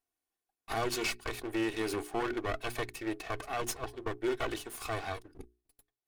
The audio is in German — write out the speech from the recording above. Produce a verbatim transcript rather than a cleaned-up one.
Also sprechen wir hier sowohl über Effektivität als auch über bürgerliche Freiheiten.